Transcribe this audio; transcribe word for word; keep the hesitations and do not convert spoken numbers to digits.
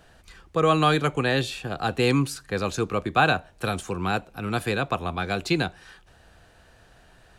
Però el noi reconeix a temps que és el seu propi pare, transformat en una fera per la maga Alchina.